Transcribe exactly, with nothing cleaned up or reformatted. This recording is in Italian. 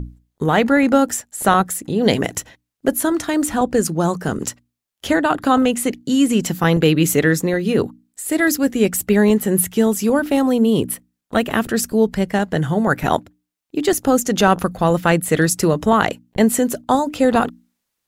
Library books, socks, you name it. But sometimes help is welcomed. Care dot com makes it easy to find babysitters near you. Sitters with the experience and skills your family needs, like after-school pickup and homework help. You just post a job for qualified sitters to apply. And since all Care dot com